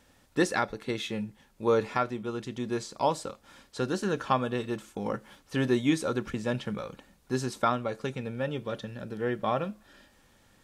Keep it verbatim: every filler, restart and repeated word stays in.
this application would have the ability to do this also. So this is accommodated for through the use of the presenter mode. This is found by clicking the menu button at the very bottom.